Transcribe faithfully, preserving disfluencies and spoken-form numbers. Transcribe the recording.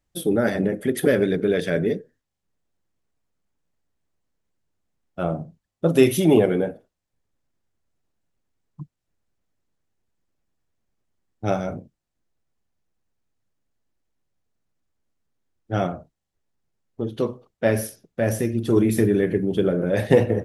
सुना है, नेटफ्लिक्स पे अवेलेबल है शायद ये। हाँ, पर देखी नहीं है मैंने। हाँ हाँ। हाँ, कुछ तो पैस पैसे की चोरी से रिलेटेड मुझे लग रहा है।